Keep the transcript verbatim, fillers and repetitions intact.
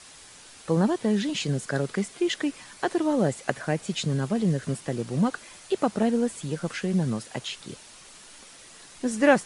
Полноватая женщина с короткой стрижкой оторвалась от хаотично наваленных на столе бумаг и поправила съехавшие на нос очки. «Здравствуйте!»